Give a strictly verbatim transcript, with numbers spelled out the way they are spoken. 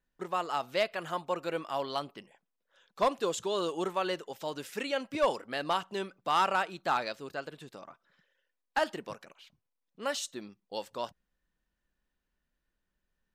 Úrval af vegan hamborgurum á landinu. Komdu og skoðuðu úrvalið og fáðu frían bjór með matnum bara í dag ef þú ert eldri en tuttugu ára. Eldri borgarar. Næstum of gott.